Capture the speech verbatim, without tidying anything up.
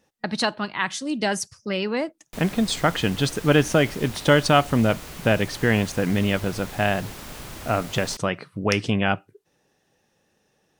Apichatpong actually does play with. And construction, just but it's like it starts off from that that experience that many of us have had of just like waking up